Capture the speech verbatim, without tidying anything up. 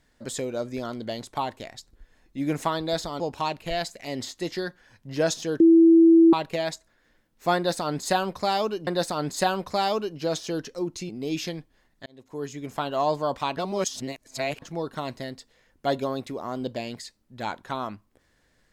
episode of the On the Banks podcast. You can find us on Apple Podcast and Stitcher. Just search podcast. Find us on SoundCloud. Find us on SoundCloud. Just search O T Nation. And of course, you can find all of our podcasts, much more content by going to on the banks dot com.